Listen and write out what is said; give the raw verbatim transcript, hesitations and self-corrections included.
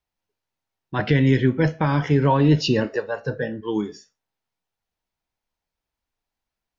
Mae gen i rywbeth bach i roi i ti ar gyfer dy ben-blwydd.